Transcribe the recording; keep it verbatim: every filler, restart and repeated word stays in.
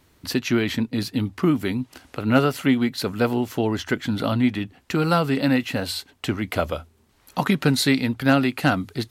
The situation is improving, but another three weeks of level four restrictions are needed to allow the N H S to recover. Occupancy in Penally Camp is